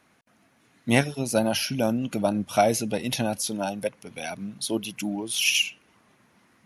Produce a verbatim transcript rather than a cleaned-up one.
Mehrere seiner Schülern gewannen Preise bei internationalen Wettbewerben, so die Duos Sch.